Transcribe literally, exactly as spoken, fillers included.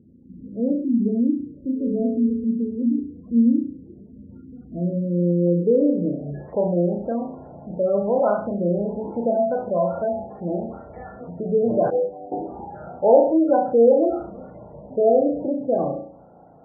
Outros bens que se gostam do conteúdo e é, vejam, comentam. Então eu vou lá também, a gente fica nessa troca, né, de fidelidade. Outros apenas com inscrição.